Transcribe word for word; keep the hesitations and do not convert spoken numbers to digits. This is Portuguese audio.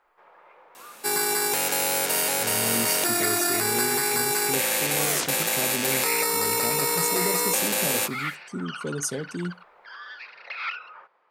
Mas deve ser, eu acho que fica complicado, né? Mas dá pra sair dessa assim, cara. Acredito que vai dar certo e